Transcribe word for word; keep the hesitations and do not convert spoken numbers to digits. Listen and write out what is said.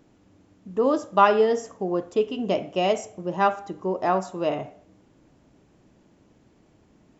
those buyers who were taking that gas will have to go elsewhere